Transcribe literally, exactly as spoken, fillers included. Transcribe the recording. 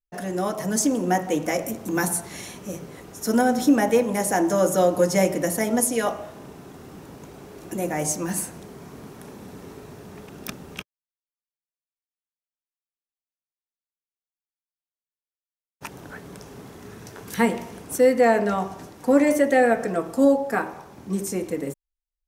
来るのを楽しみに待っていたいます。その日まで皆さんどうぞご自愛くださいますようお願いします。はい、それではあの高齢者大学の校歌についてです。